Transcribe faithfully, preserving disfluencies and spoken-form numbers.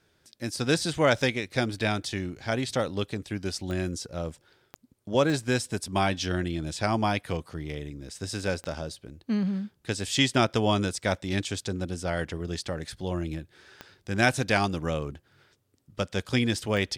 And so this is where I think it comes down to, how do you start looking through this lens of, what is this that's my journey in this? How am I co-creating this? This is as the husband. Because mm-hmm. if she's not the one that's got the interest and the desire to really start exploring it, then that's a down the road. But the cleanest way to